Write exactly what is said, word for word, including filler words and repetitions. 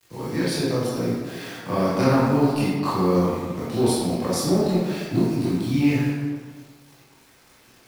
Версия там стоит. Доработки к плоскому просмотру, ну и другие